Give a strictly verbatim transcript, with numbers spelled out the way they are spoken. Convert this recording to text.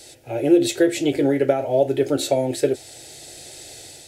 Uh, in the description, you can read about all the different songs that have